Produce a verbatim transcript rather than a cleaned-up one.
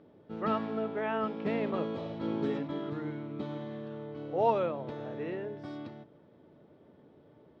From the ground came a bubbling crude oil, that is.